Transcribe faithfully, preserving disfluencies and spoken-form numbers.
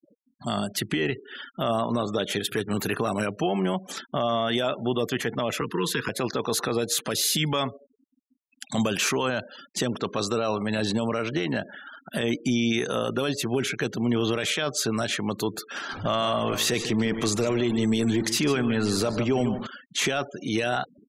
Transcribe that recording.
Теперь у нас, да, через пять минут рекламы, я помню. Я буду отвечать на ваши вопросы. Я хотел только сказать спасибо большое тем, кто поздравил меня с днем рождения. И давайте больше к этому не возвращаться, иначе мы тут всякими поздравлениями, инвективами забьем чат. Я